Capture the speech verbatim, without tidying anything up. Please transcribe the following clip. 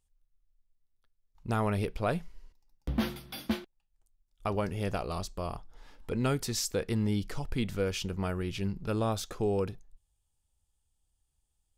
Now when I hit play, I won't hear that last bar. But notice that in the copied version of my region, the last chord